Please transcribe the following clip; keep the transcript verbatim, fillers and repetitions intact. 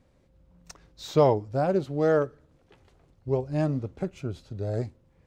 So that is where we'll end the pictures today.